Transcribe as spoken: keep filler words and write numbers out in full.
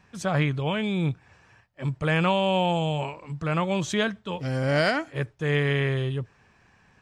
se agitó en, en pleno en pleno concierto. ¿Eh? Este, yo